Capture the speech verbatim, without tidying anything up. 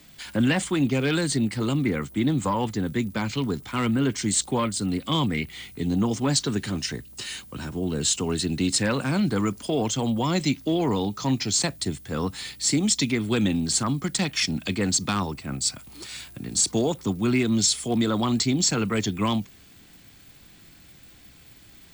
And left-wing guerrillas in Colombia have been involved in a big battle with paramilitary squads and the army in the northwest of the country. We'll have all those stories in detail and a report on why the oral contraceptive pill seems to give women some protection against bowel cancer. And in sport, the Williams Formula One team celebrate a Grand